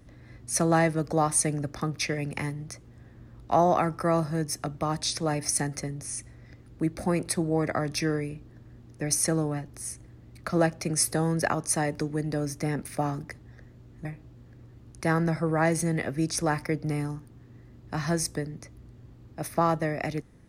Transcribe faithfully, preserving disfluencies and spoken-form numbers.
saliva glossing the puncturing end. All our girlhood's a botched life sentence. We point toward our jury, their silhouettes, collecting stones outside the window's damp fog. Down the horizon of each lacquered nail, a husband, a father at its